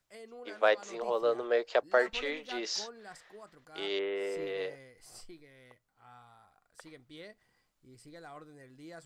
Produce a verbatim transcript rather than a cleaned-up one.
E vai desenrolando meio que a partir disso. E...